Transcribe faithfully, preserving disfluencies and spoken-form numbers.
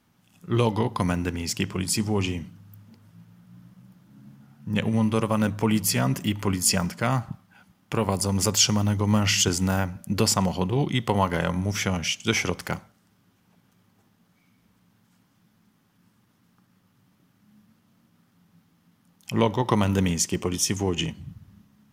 Logo Komendy Miejskiej Policji w Łodzi. Nieumundurowany policjant i policjantka prowadzą zatrzymanego mężczyznę do samochodu i pomagają mu wsiąść do środka. Logo Komendy Miejskiej Policji w Łodzi.